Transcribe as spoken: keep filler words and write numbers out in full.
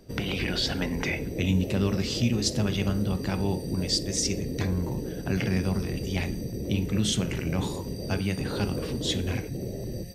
peligrosamente. El indicador de giro estaba llevando a cabo una especie de tango alrededor del dial. Incluso el reloj había dejado de funcionar.